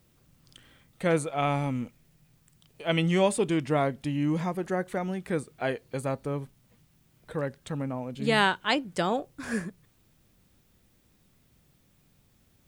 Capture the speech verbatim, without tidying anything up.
Because, um, I mean, you also do drag. Do you have a drag family? Because I is that the correct terminology? Yeah, I don't.